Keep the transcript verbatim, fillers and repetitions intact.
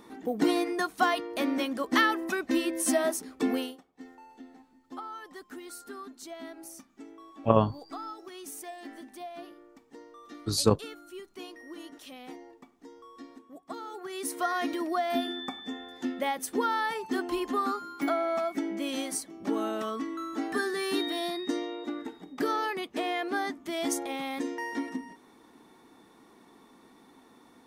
We'll win the fight and then go out for pizzas. We are the crystal gems. Oh. We'll always save the day. So. And if you think we can't, we'll always find a way. That's why the people of this world believe in garnet, amethyst, and